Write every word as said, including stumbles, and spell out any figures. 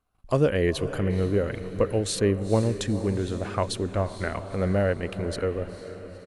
Other aides were coming or going, but all save one or two windows of the house were dark now, and the merrymaking was over.